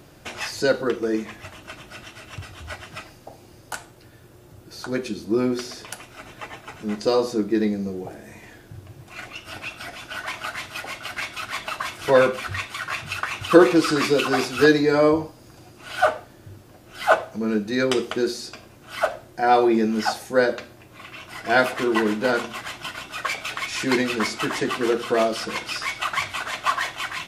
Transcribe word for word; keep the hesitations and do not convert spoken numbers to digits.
separately. The switch is loose, and it's also getting in the way. For purposes of this video, I'm going to deal with this owie and this fret after we're done shooting this particular process.